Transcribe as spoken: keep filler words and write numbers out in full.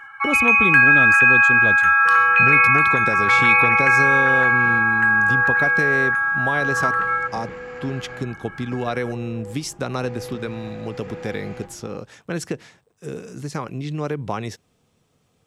Vreau să mă plimb un an, să văd ce-mi place. Mult, mult contează și contează, din păcate, mai ales atunci când copilul are un vis, dar nu are destul de multă putere încât să... Mai ales că, îți dai seama, nici nu are bani